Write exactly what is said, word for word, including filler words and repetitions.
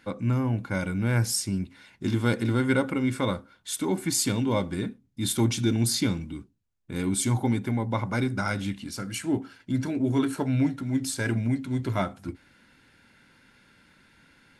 Ah, não, cara, não é assim. Ele vai, ele vai virar pra mim e falar: Estou oficiando o A B e estou te denunciando. É, o senhor cometeu uma barbaridade aqui, sabe? Tipo, então o rolê fica muito, muito sério, muito, muito rápido.